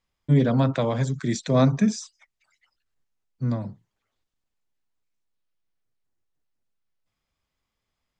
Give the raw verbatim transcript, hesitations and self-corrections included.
¿Hubiera matado a Jesucristo antes? No.